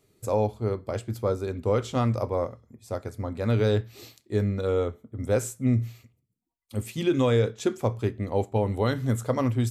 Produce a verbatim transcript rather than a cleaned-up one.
Auch äh, beispielsweise in Deutschland, aber ich sage jetzt mal generell in, äh, im Westen viele neue Chipfabriken aufbauen wollen. Jetzt kann man natürlich